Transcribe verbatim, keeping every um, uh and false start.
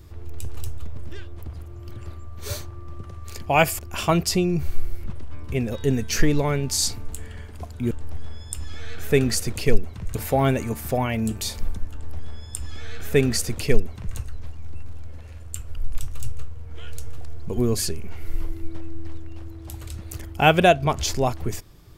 I've hunting in the, in the tree lines. Your things to kill. You'll find that you'll find things to kill, but we'll see. I haven't had much luck with